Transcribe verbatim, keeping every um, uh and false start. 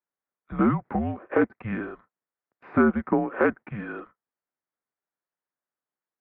Liverpool headgear, cervical headgear.